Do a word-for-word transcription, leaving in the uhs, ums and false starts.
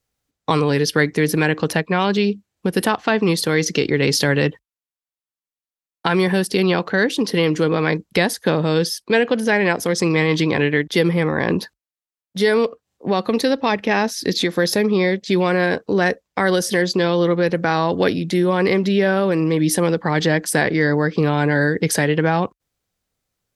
on the latest breakthroughs in medical technology with the top five news stories to get your day started. I'm your host, Danielle Kirsch, and today I'm joined by my guest co-host, Medical Design and Outsourcing Managing Editor, Jim Hammerend. Jim, welcome to the podcast. It's your first time here. Do you want to let our listeners know a little bit about what you do on M D O and maybe some of the projects that you're working on or excited about?